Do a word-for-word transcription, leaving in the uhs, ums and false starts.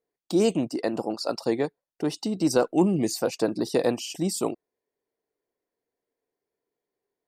gegen die Änderungsanträge, durch die dieser unmissverständliche Entschließung